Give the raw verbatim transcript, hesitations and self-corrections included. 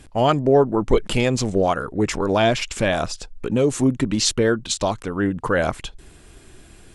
On board were put cans of water, which were lashed fast, but no food could be spared to stock the rude craft.